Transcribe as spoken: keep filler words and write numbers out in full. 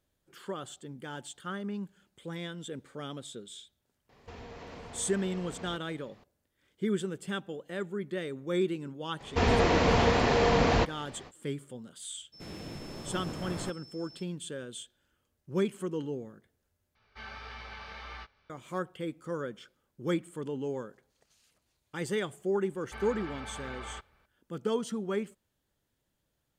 trust in God's timing, plans, and promises. Simeon was not idle. He was in the temple every day, waiting and watching God's faithfulness. Psalm twenty-seven fourteen says, "Wait for the Lord. Your heart take courage. Wait for the Lord." Isaiah forty verse thirty-one says, "But those who wait